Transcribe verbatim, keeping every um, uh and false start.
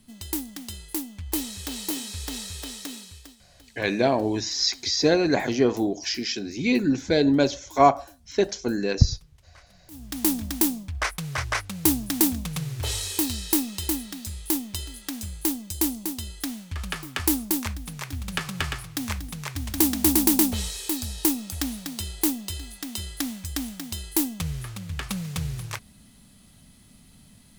Ala ur tettekkes ara leḥǧab i uqcic d yir lfal ma teffeɣ tiṭ fell-as.